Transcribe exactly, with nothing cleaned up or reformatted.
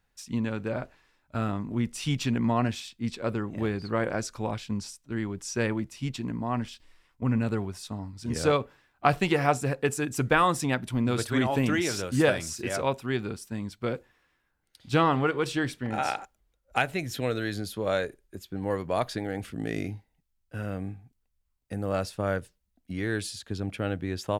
you know, that um, we teach and admonish each other yes. with, right? As Colossians three would say, we teach and admonish one another with songs. And yeah. so I think it has to, it's, it's a balancing act between those between three all things. three of those yes, things. Yes, it's yeah. all three of those things. But John, what, what's your experience? Uh, I think it's one of the reasons why it's been more of a boxing ring for me um, in the last five years is because I'm trying to be as